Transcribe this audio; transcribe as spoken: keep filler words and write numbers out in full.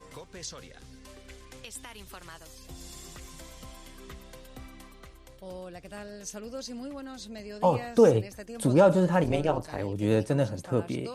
COPE Soria. Estar informado. Hola, ¿qué tal? Saludos y muy buenos mediodías。 哦，对，主要就是它里面药材，我觉得真的很特别。